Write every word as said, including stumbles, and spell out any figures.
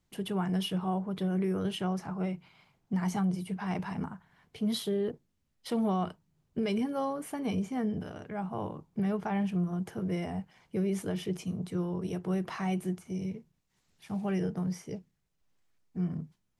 出去玩的时候或者旅游的时候才会拿相机去拍一拍嘛。平时生活每天都三点一线的，然后没有发生什么特别有意思的事情，就也不会拍自己生活里的东西。嗯。